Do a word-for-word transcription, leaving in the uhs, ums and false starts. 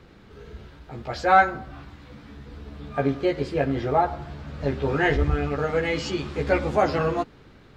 En passant, habitat ici a Mijobat, el torneig amb el Reveneixi, i tal que fa, se remunta.